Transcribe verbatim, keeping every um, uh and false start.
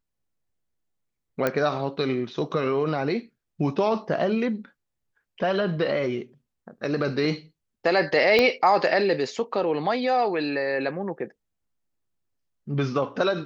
وبعد كده هحط السكر اللي قلنا عليه، وتقعد تقلب ثلاث دقايق. هتقلب قد ايه؟ ثلاث دقايق اقعد اقلب السكر والميه والليمون وكده. بالظبط ثلاث